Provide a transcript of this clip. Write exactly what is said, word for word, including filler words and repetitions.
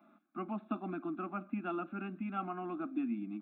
Proposto come contropartita alla Fiorentina Manolo Gabbiadini.